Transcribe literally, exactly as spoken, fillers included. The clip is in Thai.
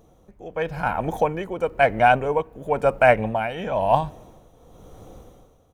กูไปถามคนที่กูจะแต่งงานด้วยว่ากูควรจะแต่งไหมหรอ